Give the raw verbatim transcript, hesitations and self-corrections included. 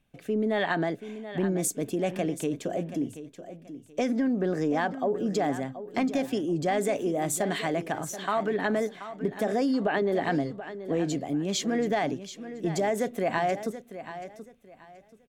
في من العمل بالنسبة لك لكي تؤدي. إذن بالغياب أو إجازة. أنت في إجازة إذا سمح لك أصحاب العمل بالتغيب عن العمل، ويجب أن يشمل ذلك إجازة رعاية